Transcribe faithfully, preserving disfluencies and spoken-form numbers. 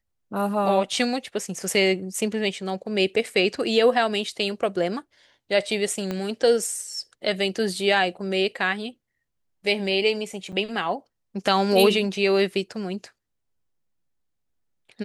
Aham. ótimo, tipo assim, se você simplesmente não comer, perfeito. E eu realmente tenho um problema. Já tive, assim, muitos eventos de, ai, comer carne vermelha e me sentir bem mal. Então, hoje em Sim. dia eu evito muito.